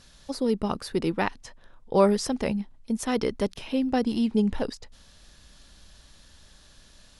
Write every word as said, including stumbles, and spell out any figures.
Also a box with a rat, or something, inside it that came by the evening post.